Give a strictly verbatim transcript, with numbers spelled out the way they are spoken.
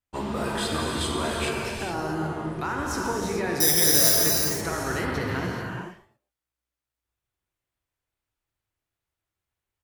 Complex known as Ratchet. Um, I don't suppose you guys are here to fix the starboard engine, huh?